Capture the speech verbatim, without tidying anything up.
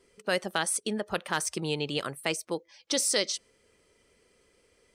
both of us in the podcast community on Facebook. Just search